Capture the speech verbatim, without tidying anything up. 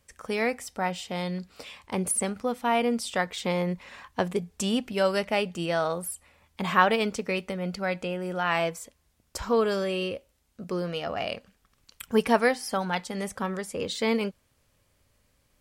clear expression, and simplified instruction of the deep yogic ideals and how to integrate them into our daily lives totally blew me away. We cover so much in this conversation, and